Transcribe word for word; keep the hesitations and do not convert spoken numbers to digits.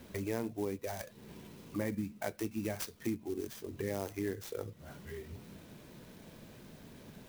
A young boy got, maybe, I think he got some people that's from down here, so.